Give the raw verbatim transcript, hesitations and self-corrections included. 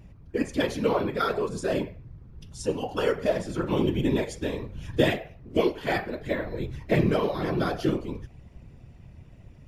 It's catching on. The guy goes to say, single-player passes are going to be the next thing. That won't happen, apparently. And no, I am not joking.